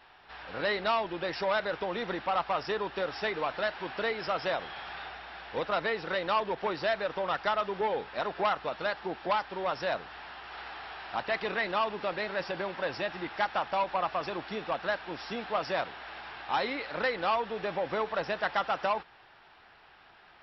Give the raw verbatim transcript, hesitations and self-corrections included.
Reinaldo deixou Everton livre para fazer o terceiro. Atlético três a zero. Outra vez Reinaldo pôs Everton na cara do gol. Era o quarto. Atlético quatro a zero. Até que Reinaldo também recebeu um presente de Catatal para fazer o quinto. Atlético cinco a zero. Aí Reinaldo devolveu o presente a Catatal.